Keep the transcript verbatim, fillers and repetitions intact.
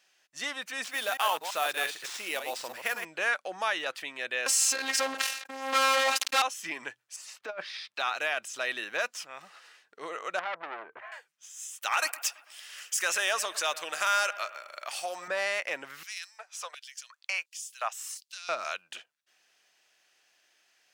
Givetvis ville outsiders se vad som hände och Maja tvingades liksom möta sin största rädsla i livet. Uh-huh. Och, och det här blir starkt. Ska sägas också att hon här uh, har med en vän som ett liksom extra stöd.